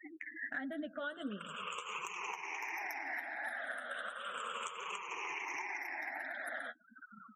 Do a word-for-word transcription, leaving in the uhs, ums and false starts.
and an economy.